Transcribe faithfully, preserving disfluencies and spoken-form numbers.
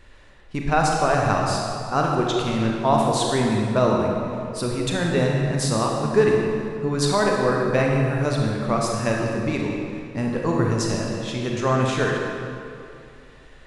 He passed by a house, out of which came an awful screaming and bellowing, so he turned in and saw a goody, who was hard at work banging her husband across the head with a beetle, and over his head she had drawn a shirt.